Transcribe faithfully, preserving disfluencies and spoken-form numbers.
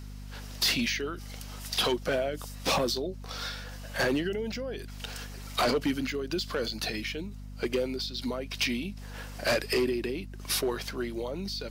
t-shirt, tote bag, puzzle, and you're going to enjoy it. I hope you've enjoyed this presentation. Again, this is Mike G at eight eight eight, four three one, seven